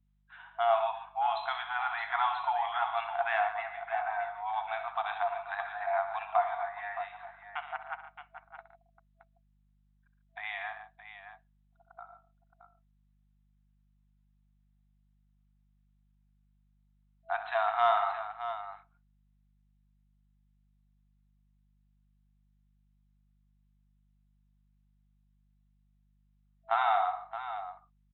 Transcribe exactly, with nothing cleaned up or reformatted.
हाँ वो वो उसका भी जरा देख रहा, उसको बोल रहा अपन, अरे अभी अभी दे रहा है, वो अपने से परेशान होता है, अरे यार कौन पागल आ गया है सही है सही है। अच्छा हाँ हाँ हाँ हाँ